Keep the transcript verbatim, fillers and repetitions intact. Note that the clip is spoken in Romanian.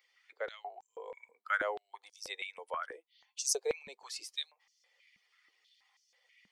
care au, care au o divizie de inovare și să creăm un ecosistem